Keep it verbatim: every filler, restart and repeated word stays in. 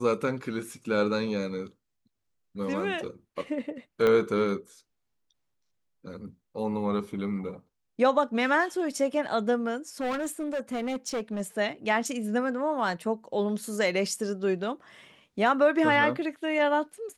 Zaten klasiklerden yani Değil mi? Memento. A- Evet, evet. Yani on numara filmdi. Ya bak Memento'yu çeken adamın sonrasında Tenet çekmesi. Gerçi izlemedim ama çok olumsuz eleştiri duydum. Ya böyle bir hayal Aha. kırıklığı yarattı mı